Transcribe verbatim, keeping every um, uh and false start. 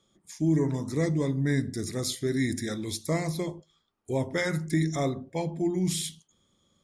Furono gradualmente trasferiti allo Stato o aperti al populus.